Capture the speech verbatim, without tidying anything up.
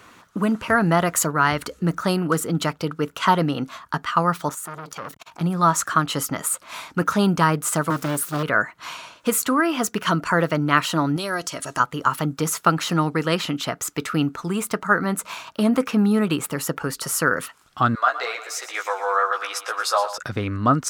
When paramedics arrived, McLean was injected with ketamine, a powerful sedative, and he lost consciousness. McLean died several days later. His story has become part of a national narrative about the often dysfunctional relationships between police departments and the communities they're supposed to serve. On Monday, the city of Aurora released the results of a month's